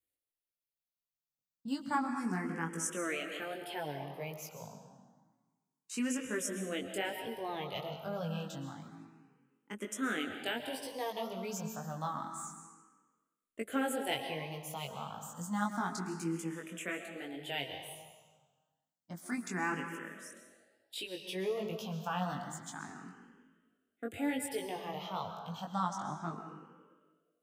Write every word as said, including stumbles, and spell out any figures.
You probably learned about the story of Helen Keller in grade school. She was a person who went deaf and blind at an early age in life. At the time, doctors did not know the reason for her loss. The cause of that hearing and sight loss is now thought to be due to her contracted meningitis. It freaked her out at first. She withdrew and became violent as a child. Her parents didn't know how to help and had lost all hope.